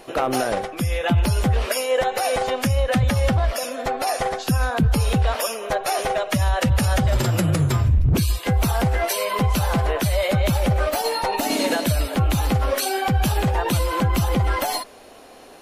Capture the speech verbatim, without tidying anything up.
कामना है। मेरा मुल्क मेरा देश मेरा ये वतन, शांति का उन्नति का प्यार का चमन, बेमिसाल है मेरा तन।